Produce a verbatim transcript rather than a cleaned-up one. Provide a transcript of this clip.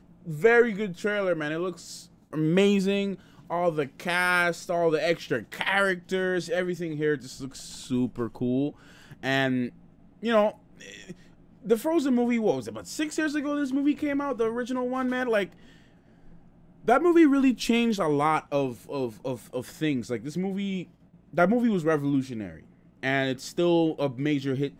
Very good trailer, man. It looks amazing. All the cast, all the extra characters, everything here just looks super cool. And, you know, the Frozen movie, what was it, about six years ago this movie came out, the original one, man? Like, that movie really changed a lot of, of, of, of things. Like, this movie, that movie was revolutionary. And it's still a major hit